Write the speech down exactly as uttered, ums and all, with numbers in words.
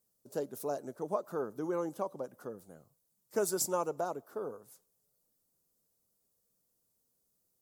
to take to flatten the curve. What curve? We don't even talk about the curve now. Because it's not about a curve.